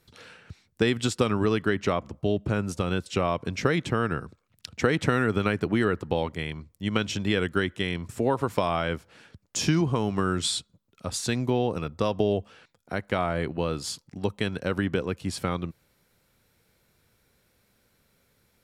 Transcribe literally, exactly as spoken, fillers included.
they've just done a really great job. The bullpen's done its job. And Trey Turner, Trey Turner, the night that we were at the ball game, you mentioned he had a great game, four for five, two homers, a single and a double. That guy was looking every bit like he's found him.